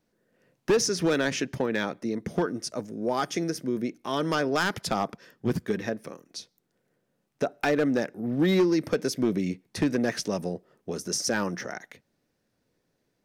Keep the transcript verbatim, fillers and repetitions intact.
This is when I should point out the importance of watching this movie on my laptop with good headphones. The item that really put this movie to the next level was the soundtrack.